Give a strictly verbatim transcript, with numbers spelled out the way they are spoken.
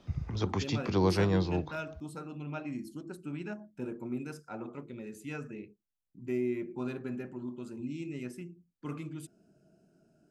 El Zapustить tema de tu приложение salud звук. mental, tu salud normal y disfrutes tu vida, te recomiendas al otro que me decías de, de poder vender productos en línea y así, porque incluso